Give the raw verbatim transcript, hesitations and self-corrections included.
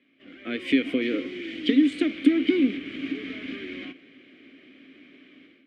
I fear for you. Can you stop talking?